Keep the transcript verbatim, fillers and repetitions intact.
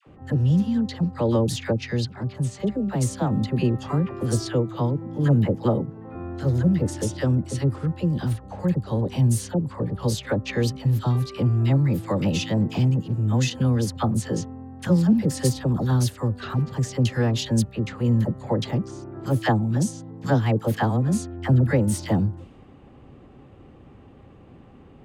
The mediotemporal lobe structures are considered by some to be part of the so-called limbic lobe. The limbic system is a grouping of cortical and subcortical structures involved in memory formation and emotional responses. The limbic system allows for complex interactions between the cortex, the thalamus, the hypothalamus, and the brainstem.